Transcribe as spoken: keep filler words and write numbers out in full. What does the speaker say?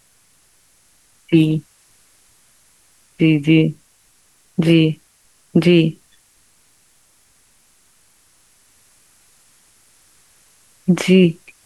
जी जी जी जी जी जी